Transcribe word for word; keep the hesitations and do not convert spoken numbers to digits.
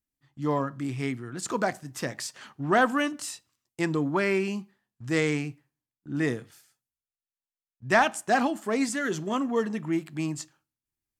your behavior. Let's go back to the text. Reverent in the way they live. That's that whole phrase there is one word in the Greek, means